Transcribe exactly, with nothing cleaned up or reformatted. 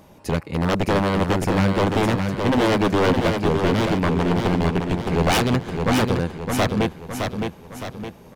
Cela එන වද කියලා මම මෙතන සඳහන් කරලා තියෙනවා. එන්න මේ වගේ දේවල් ටිකක් කියවලා ඉතින් මම මෙතන මේකට ටික දාගෙන ඔන්න ඔතන සබ්මිට් සබ්මිට් සබ්මිට්